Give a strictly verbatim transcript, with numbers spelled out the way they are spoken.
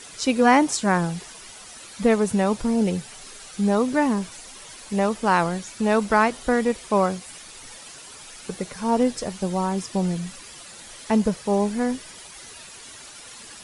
She glanced round. There was no pony, no grass, no flowers, no bright-birded forest, but the cottage of the wise woman, and before her